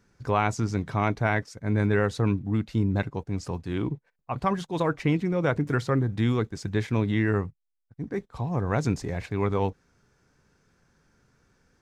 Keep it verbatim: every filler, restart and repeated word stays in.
glasses and contacts, and then there are some routine medical things they'll do. Optometry schools are changing though. I think they're starting to do like this additional year of, I think they call it a residency actually, where they'll